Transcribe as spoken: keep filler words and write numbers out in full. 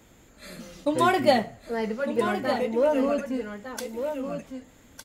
ഉമ്മ കൊടുക്ക